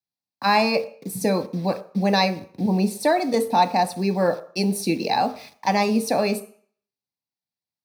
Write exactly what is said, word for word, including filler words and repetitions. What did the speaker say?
I, so what, when I, when we started this podcast, we were in studio, and I used to always